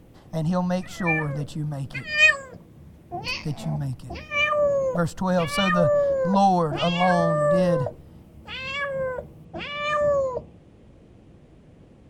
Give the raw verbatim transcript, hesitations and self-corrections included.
and He'll make sure that you make it. That you make it. Verse twelve, so the Lord alone did